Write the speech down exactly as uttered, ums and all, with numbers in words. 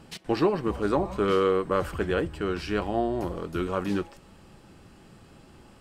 Bonjour, je me présente, euh, bah, Frédéric, gérant de Gravelines Optique.